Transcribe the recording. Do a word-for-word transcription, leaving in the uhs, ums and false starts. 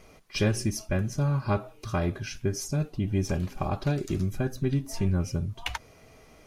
Jesse Spencer hat drei Geschwister, die wie sein Vater ebenfalls Mediziner sind.